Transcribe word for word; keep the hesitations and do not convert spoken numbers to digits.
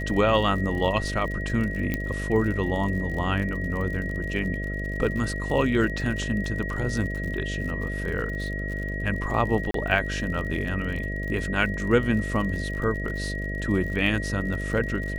dwell on the lost opportunity afforded along the line of Northern Virginia, but must call your attention to the present condition of affairs and probable action of the enemy, if not driven from his purpose to advance on the Fredericksburg